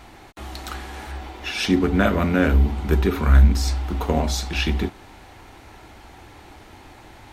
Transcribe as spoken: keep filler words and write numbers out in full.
She would never know the difference because she did